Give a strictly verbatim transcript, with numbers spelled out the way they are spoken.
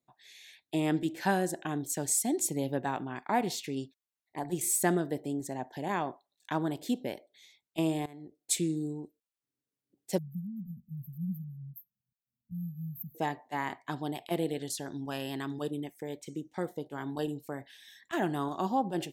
And because I'm so sensitive about my artistry, at least some of the things that I put out, I want to keep it. And to, to the fact that I want to edit it a certain way and I'm waiting for it to be perfect, or I'm waiting for, I don't know, a whole bunch of